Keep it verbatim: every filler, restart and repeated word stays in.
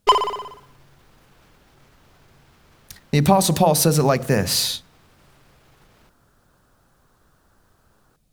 The Apostle Paul says it like this.